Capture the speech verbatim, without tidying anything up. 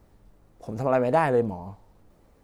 ผมทำอะไรไม่ได้เลยหมอ